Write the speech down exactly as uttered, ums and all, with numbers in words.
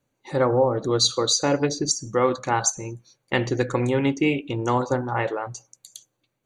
Her award was for services to broadcasting and to the community in Northern Ireland.